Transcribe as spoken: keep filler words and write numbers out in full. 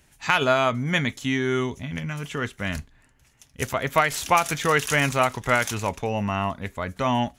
Hala, Mimikyu, and another Choice Band. If I, if I spot the Choice Band's Aqua Patches, I'll pull them out. If I don't,